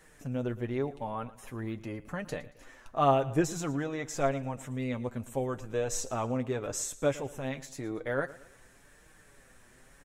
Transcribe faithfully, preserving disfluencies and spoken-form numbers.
Another video on three D printing. Uh, this is a really exciting one for me. I'm looking forward to this. Uh, I want to give a special thanks to Eric